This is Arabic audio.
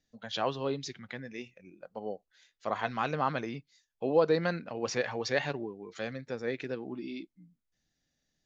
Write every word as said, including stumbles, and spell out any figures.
وما كانش عاوز هو يمسك مكان الايه ال- باباه. فراح المعلم عمل ايه، هو دايما هو سا... هو ساحر و- وفاهم انت زي كده بيقول ايه،